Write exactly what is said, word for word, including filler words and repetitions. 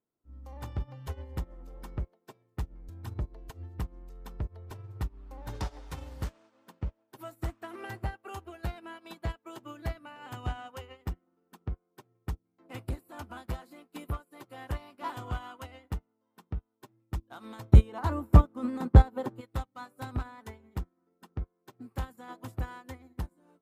Você tá mais dá problema, me dá problema, uauê. É que essa bagagem que você carrega, uauê. Tá-me a tirar o foco, não tá a ver que tá passando mal. Estás a gostar, né?